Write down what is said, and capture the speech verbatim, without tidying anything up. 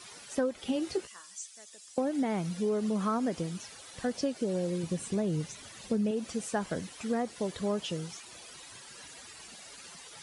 So it came to pass that the poor men who were Mohammedans, particularly the slaves, were made to suffer dreadful tortures.